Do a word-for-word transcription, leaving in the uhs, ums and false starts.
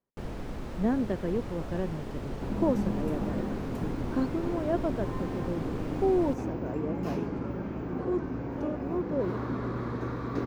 なんだかよくわからないけど、黄砂がやばい。花粉もやばかったけど、黄砂がやばい。ほんと喉